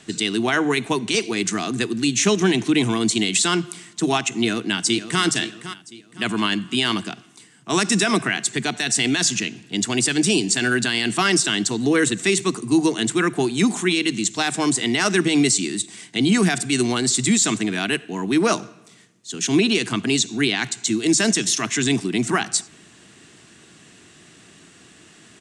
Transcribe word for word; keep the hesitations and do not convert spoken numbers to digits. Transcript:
The Daily Wire were a, quote, gateway drug that would lead children, including her own teenage son, to watch neo-Nazi content. Never mind the yarmulke. Elected Democrats pick up that same messaging. In twenty seventeen, Senator Dianne Feinstein told lawyers at Facebook, Google, and Twitter, quote, you created these platforms and now they're being misused, and you have to be the ones to do something about it, or we will. Social media companies react to incentive structures, including threats.